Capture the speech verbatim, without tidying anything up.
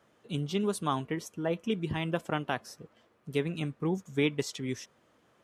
The engine was mounted slightly behind the front axle, giving improved weight distribution.